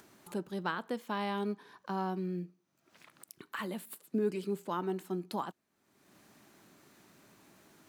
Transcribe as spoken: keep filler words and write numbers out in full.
Für private Feiern ähm, alle möglichen Formen von Torten.